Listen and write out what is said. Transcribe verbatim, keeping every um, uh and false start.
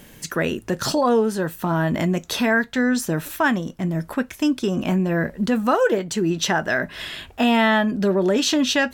It's great. The clothes are fun, and the characters, they're funny, and they're quick thinking, and they're devoted to each other. And the relationships